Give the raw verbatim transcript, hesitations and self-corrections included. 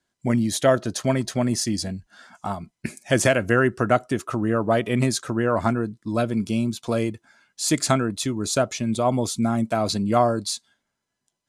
when you start the twenty twenty season, um, has had a very productive career, right? In his career, one hundred eleven games played, six hundred two receptions, almost nine thousand yards,